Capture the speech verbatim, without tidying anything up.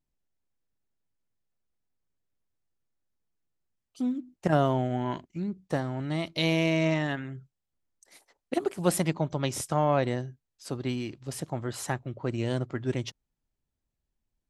Então, então, né? É... Lembra que você me contou uma história sobre você conversar com um coreano por durante